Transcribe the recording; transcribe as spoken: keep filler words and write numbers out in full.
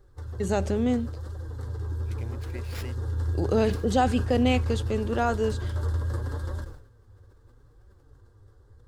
Exatamente. Fica muito fixe, sim. Uh, Já vi canecas penduradas